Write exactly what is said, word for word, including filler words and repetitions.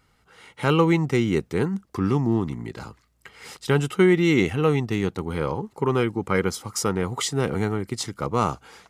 헬로윈 데이에 뜬 블루문입니다. 지난주 토요일이 헬로윈 데이였다고 해요. 코로나십구 바이러스 확산에 혹시나 영향을 끼칠까봐